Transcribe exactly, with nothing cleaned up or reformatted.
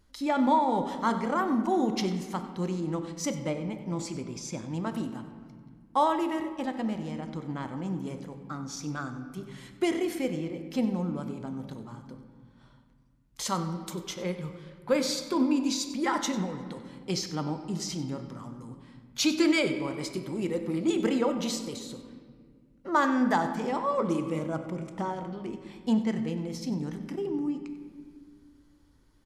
Chiamò a gran voce il fattorino, sebbene non si vedesse anima viva. Oliver e la cameriera tornarono indietro ansimanti per riferire che non lo avevano trovato. «Santo cielo, questo mi dispiace molto», esclamò il signor Brownlow. «Ci tenevo a restituire quei libri oggi stesso». «Mandate Oliver a portarli», intervenne il signor Grimwig.